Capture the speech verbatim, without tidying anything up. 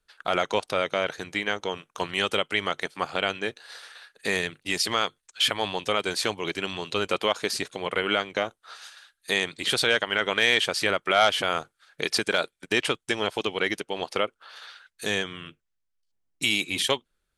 a la costa de acá de Argentina con, con mi otra prima que es más grande. Eh, y encima llama un montón la atención porque tiene un montón de tatuajes y es como re blanca. Eh, y yo salía a caminar con ella, hacía la playa, etcétera. De hecho, tengo una foto por ahí que te puedo mostrar. Em, y, y yo